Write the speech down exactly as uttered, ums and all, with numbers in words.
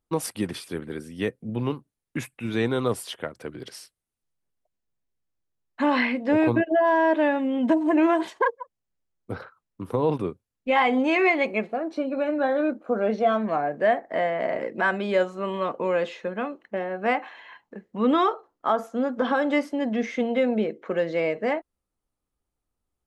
nasıl geliştirebiliriz? Ye- bunun üst düzeyine nasıl çıkartabiliriz? Ay O konu duygularım darma. ne oldu? Yani niye böyle girdim? Çünkü benim böyle bir projem vardı. Ee, ben bir yazılımla uğraşıyorum Ee, ve bunu aslında daha öncesinde düşündüğüm bir projeydi.